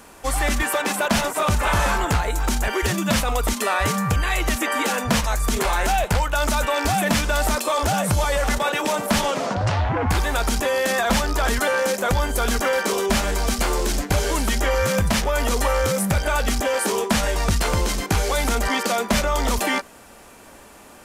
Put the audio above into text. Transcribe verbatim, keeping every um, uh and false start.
Who say this one is a dance all time? Right? Every day you dance and multiply. In a city and don't ask me why. Hey. Old dance are gone, hey. New dance are come. That's why everybody wants fun. Today not today, I want gyrate, I want celebrate. Oh, right. Indicate when your waist, scatter the place. Oh, right. Wine and twist and get on your feet.